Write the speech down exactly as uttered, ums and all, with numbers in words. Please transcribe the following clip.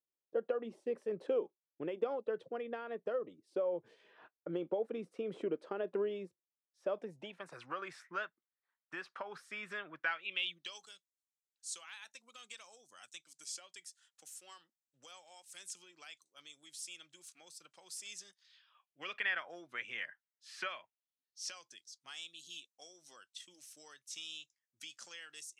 they're thirty-six and two. When they don't, they're twenty-nine and thirty. So, I mean, both of these teams shoot a ton of threes. Celtics defense has really slipped this postseason without Ime Udoka. So I, I think we're going to get it over. I think if the Celtics perform well offensively, like, I mean, we've seen them do for most of the postseason, we're looking at an over here. So, Celtics, Miami Heat over two fourteen. Be clear, this